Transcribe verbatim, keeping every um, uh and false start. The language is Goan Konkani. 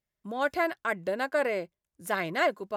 मोठ्यान आड्डनाका रे, जायना आयकुपाक.